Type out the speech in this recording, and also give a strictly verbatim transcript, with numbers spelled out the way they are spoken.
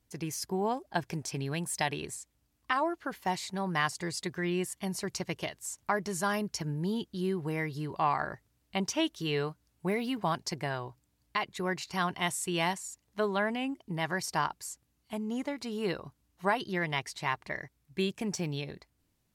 School of Continuing Studies. Our professional master's degrees and certificates are designed to meet you where you are and take you where you want to go. At Georgetown S C S, the learning never stops, and neither do you. Write your next chapter. Be continued.